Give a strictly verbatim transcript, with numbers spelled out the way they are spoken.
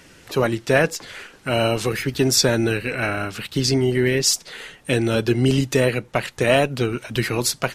actualiteit. Uh, vorig weekend zijn er uh, verkiezingen geweest en uh, de militaire partij, de, de grootste partij